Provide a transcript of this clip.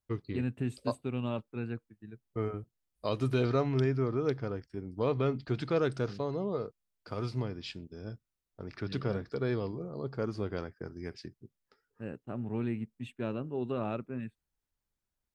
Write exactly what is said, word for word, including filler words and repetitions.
Çok iyi. Yine A- testosteronu arttıracak bir film. Hı. Adı Devran mı neydi orada da karakterin? Valla ben kötü karakter Evet. falan ama karizmaydı şimdi ya. Hani kötü Evet, evet. karakter eyvallah ama karizma karakterdi gerçekten. Evet, tam role gitmiş bir adam da o da harbiden